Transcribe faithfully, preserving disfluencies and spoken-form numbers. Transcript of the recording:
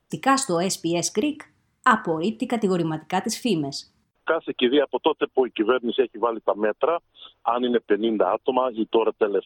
Τικά στο ες πι ες Greek απορρίπτει κατηγορηματικά τις φήμες. Κάθε κηδεία από τότε που η κυβέρνηση έχει βάλει τα μέτρα, αν είναι πενήντα άτομα ή τώρα τελευταία